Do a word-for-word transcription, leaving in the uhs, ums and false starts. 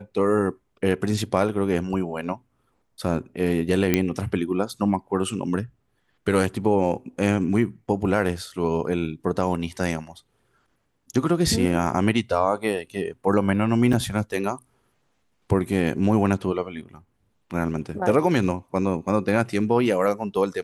actor eh, principal creo que es muy bueno. O sea, eh, ya le vi en otras películas, no me acuerdo su nombre, pero es tipo, eh, muy popular, es lo- el protagonista, digamos. Yo creo que sí, Mm, ha- ameritaba que, que por lo menos nominaciones tenga, porque muy buena estuvo la película, realmente. Te vale. recomiendo, cuando, cuando tengas tiempo y ahora con todo el tema